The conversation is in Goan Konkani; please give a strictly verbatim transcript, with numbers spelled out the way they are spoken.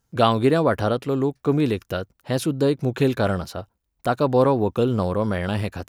गांवगिऱ्या वाठारांतलो लोक कमी लेखतात हें सुद्दां एक मुखेल कारण आसा, ताका बरो व्हंकल न्हवरो मेळना हे खातीर.